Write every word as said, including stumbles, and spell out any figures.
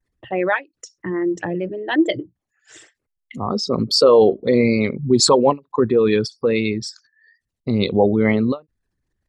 playwright, and I live in London. Awesome. So uh, we saw one of Cordelia's plays uh, while we were in London.